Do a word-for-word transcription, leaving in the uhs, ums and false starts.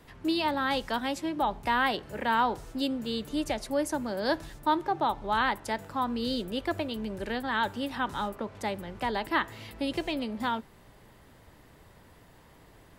มีอะไรก็ให้ช่วยบอกได้เรายินดีที่จะช่วยเสมอพร้อมกับบอกว่า Just Call Me นี่ก็เป็นอีกหนึ่งเรื่องราวที่ทำเอาตกใจเหมือนกันแล้วค่ะนี่ก็เป็นหนึ่งข่าว